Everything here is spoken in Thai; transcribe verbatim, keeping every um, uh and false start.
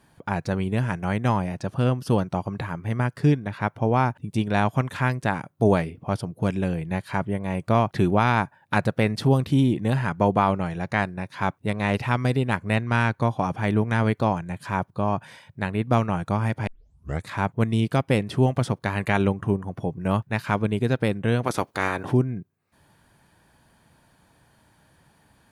อาจจะมีเนื้อหาน้อยหน่อยอาจจะเพิ่มส่วนตอบคำถามให้มากขึ้นนะครับเพราะว่าจริงๆแล้วค่อนข้างจะป่วยพอสมควรเลยนะครับยังไงก็ถือว่าอาจจะเป็นช่วงที่เนื้อหาเบาๆหน่อยละกันนะครับยังไงถ้าไม่ได้หนักแน่นมากก็ขออภัยล่วงหน้าไว้ก่อนนะครับก็หนักนิดเบาหน่อยก็ให้นะครับวันนี้ก็เป็นช่วงประสบการณ์การลงทุนของผมเนาะนะครับวันนี้ก็จะเป็นเรื่องประสบการณ์หุ้น